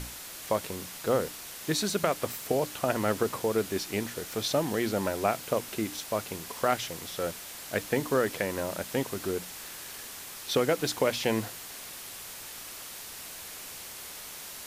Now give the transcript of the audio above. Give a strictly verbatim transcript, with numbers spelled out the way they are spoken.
fucking go. This is about the fourth time I've recorded this intro. For some reason my laptop keeps fucking crashing, so I think we're okay now. I think we're good. So I got this question.